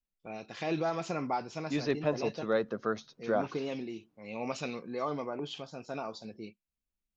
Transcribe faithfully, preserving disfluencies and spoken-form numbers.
فتخيل بقى مثلا بعد سنه use a سنتين pencil to ثلاثه write the first ممكن draft. يعمل ايه. يعني هو مثلا الاي اي ما بقالوش مثلا سنه او سنتين،